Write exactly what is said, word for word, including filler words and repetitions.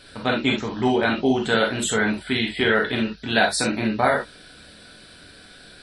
When improve law and order, ensuring free, fair elections in Bahrain.